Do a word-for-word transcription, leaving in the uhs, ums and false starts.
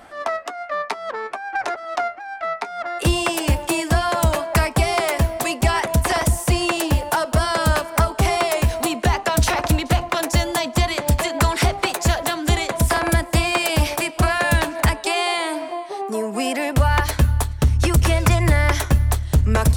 네 위를 봐, you can't deny. 막